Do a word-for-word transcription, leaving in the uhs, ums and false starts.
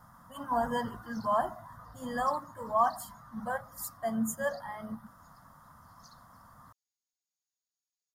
When was a little boy, he loved to watch Bud Spencer and